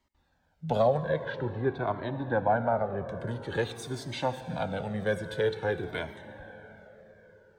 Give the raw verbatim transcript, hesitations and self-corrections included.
Braunegg studierte am Ende der Weimarer Republik Rechtswissenschaften an der Universität Heidelberg.